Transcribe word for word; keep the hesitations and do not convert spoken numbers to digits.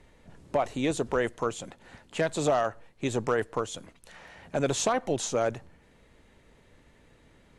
But he is a brave person. Chances are he's a brave person. And the disciples said,